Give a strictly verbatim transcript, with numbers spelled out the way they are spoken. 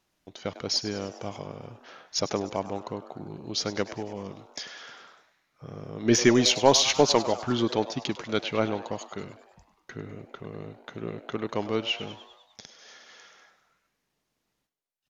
te faire passer euh, par, euh, certainement par Bangkok ou, ou Singapour. Euh, euh, mais c'est oui, je pense, je pense que c'est encore plus authentique et plus naturel encore que, que, que, que, le, que le Cambodge.